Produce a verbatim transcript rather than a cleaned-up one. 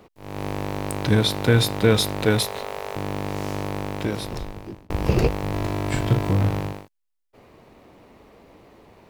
Тест, тест, тест, тест. Тест. Что такое?